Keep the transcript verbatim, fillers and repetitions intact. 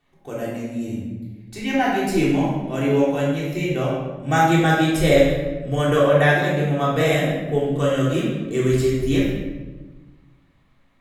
koda ne nyiri. Tije ma gitimo oriwo konyo nyithindo ma ngimagi tek mondo odag e ngima maber kuom konyogi e weche thieth,